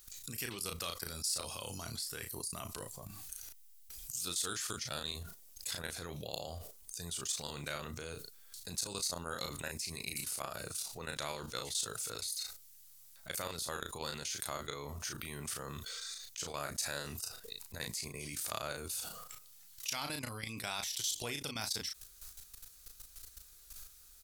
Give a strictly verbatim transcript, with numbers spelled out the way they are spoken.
The kid was abducted in Soho. My mistake. It was not Brooklyn. The search for Johnny kind of hit a wall. Things were slowing down a bit until the summer of nineteen eighty-five when a dollar bill surfaced. I found this article in the Chicago Tribune from July tenth, nineteen eighty-five. John and Noreen Gosch displayed the message.